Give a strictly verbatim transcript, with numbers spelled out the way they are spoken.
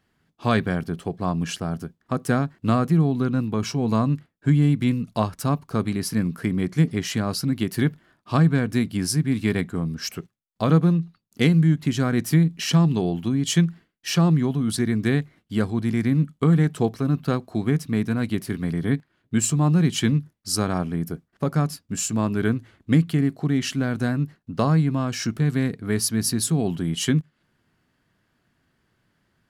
Hayber'de toplanmışlardı. Hatta Nadiroğullarının başı olan Hüyey bin Ahtab kabilesinin kıymetli eşyasını getirip Hayber'de gizli bir yere gömmüştü. Arap'ın en büyük ticareti Şam'la olduğu için Şam yolu üzerinde Yahudilerin öyle toplanıp da kuvvet meydana getirmeleri Müslümanlar için zararlıydı. Fakat Müslümanların Mekkeli Kureyşlilerden daima şüphe ve vesvesesi olduğu için